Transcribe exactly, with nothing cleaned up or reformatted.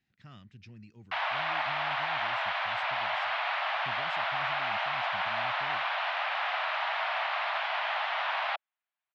com to join the over twenty-eight million drivers who trust Progressive. Progressive Casualty Insurance Company and affiliates.